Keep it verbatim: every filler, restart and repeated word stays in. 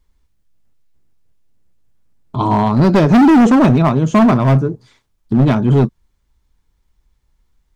哦，那对他们这个双管挺好，就是双管的话，这怎么讲，就是